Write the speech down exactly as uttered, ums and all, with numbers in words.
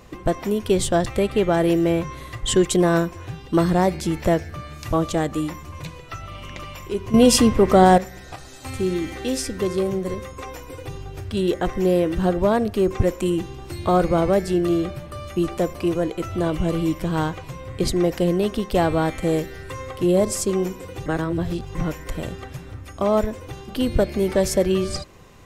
पत्नी के स्वास्थ्य के बारे में सूचना महाराज जी तक पहुंचा दी। इतनी सी पुकार थी इस गजेंद्र की अपने भगवान के प्रति, और बाबा जी ने भी तब केवल इतना भर ही कहा। इसमें कहने की क्या बात है कि हर सिंह बड़ा भक्त है और की पत्नी का शरीर